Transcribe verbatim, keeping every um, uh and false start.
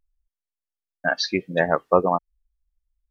Uh, excuse me, there, I have a bug on my